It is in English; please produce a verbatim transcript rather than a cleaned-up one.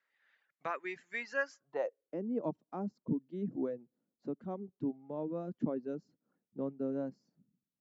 but with reasons that any of us could give when succumb to moral choices nonetheless.